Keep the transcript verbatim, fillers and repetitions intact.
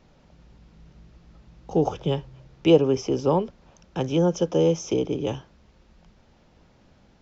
кухня первый сезон одиннадцатая серия